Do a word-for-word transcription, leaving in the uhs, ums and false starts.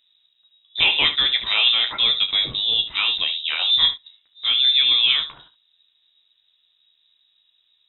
Goldberg browser, north of Wembley, browser, browser, regular alarm.